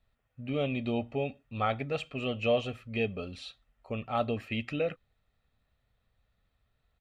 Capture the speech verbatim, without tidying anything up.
Due anni dopo Magda sposò Joseph Goebbels, con Adolf Hitler